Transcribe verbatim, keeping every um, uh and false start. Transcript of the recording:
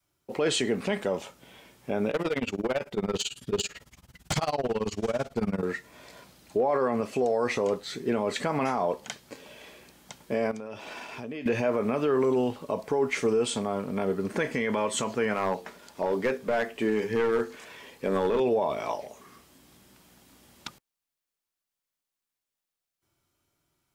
place you can think of, and everything's wet, and this this towel is wet, and there's water on the floor, so it's, you know, it's coming out. And uh, I need to have another little approach for this, and, I, and I've been thinking about something, and I'll I'll get back to you here in a little while.